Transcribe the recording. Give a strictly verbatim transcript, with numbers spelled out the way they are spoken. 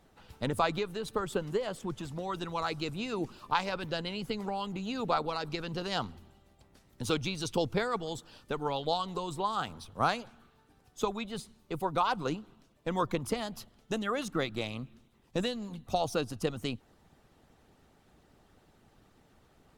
And if I give this person this, which is more than what I give you, I haven't done anything wrong to you by what I've given to them. And so Jesus told parables that were along those lines, right? So we just, if we're godly and we're content, then there is great gain. And then Paul says to Timothy,